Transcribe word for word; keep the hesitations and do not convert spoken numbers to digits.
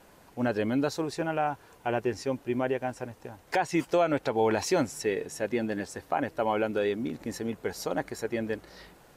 una tremenda solución a la, a la atención primaria acá en San Esteban. Casi toda nuestra población se, se atiende en el CESFAM, estamos hablando de diez mil, quince mil personas que se atienden